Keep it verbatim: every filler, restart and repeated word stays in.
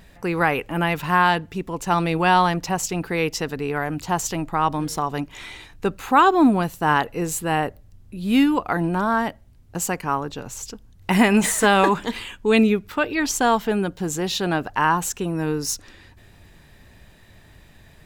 Right. And I've had people tell me, well, I'm testing creativity or I'm testing problem solving. The problem with that is that you are not a psychologist. And so when you put yourself in the position of asking those